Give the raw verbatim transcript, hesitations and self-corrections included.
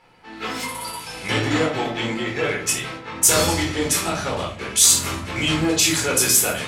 Media Holdingi hereti, წამოგიდგენთ ახალ ამბებს, მინა ჩიხრაძესთან.